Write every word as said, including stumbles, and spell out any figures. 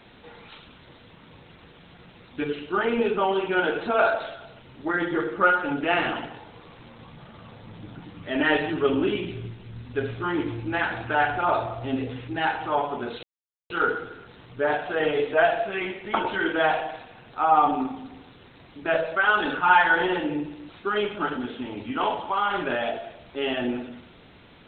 The screen is only going to touch where you're pressing down. And as you release, the screen snaps back up and it snaps off of the shirt. That's a, that's a feature that, um, that's found in higher end screen print machines. You don't find that in